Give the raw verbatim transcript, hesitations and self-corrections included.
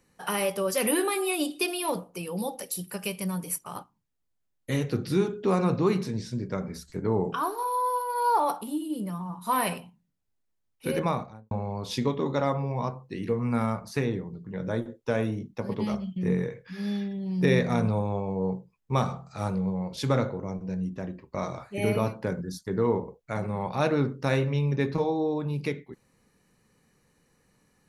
あ、えっと、じゃあ、ルーマニア行ってみようって思ったきっかけって何ですか？えっと、ずっとあの、ドイツに住んでたんですけど、ああー、いいな。はい。それでへ、まあ、あの、仕事柄もあって、いろんな西洋の国は大体行ったうことがあっん、て、うで、あん。の、まあ、あの、しばらくオランダにいたりとか、いろいろあへったんですけど、あの、あるタイミングで東欧に結構